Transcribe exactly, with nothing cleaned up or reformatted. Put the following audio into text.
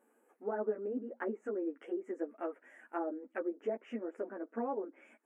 while there may be isolated cases of, of um, a rejection or some kind of problem,